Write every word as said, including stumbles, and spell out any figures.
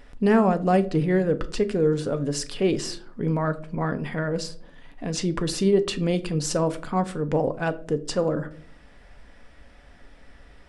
"Now I'd like to hear the particulars of this case," remarked Martin Harris, as he proceeded to make himself comfortable at the tiller.